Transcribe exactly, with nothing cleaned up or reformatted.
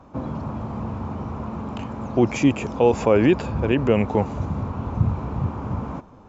учить алфавит ребенку